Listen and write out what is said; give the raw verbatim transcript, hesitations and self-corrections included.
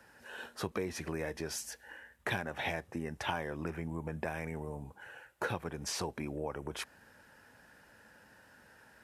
So basically, I just kind of had the entire living room and dining room covered in soapy water, which